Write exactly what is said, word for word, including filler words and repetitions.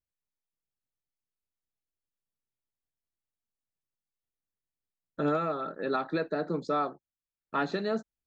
اه العقليه بتاعتهم صعبه. عشان يا اسطى